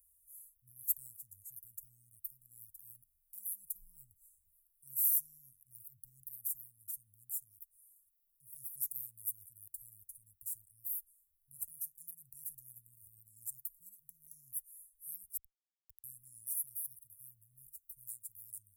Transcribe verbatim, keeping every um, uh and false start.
more expansions which you've been told are coming out, and every time I see like a board game sale on some website, if this game is like, you know, ten or twenty percent off, which makes it even a better deal than what it already is. I cannot believe how cheap the game is for the fact that how much presence it has on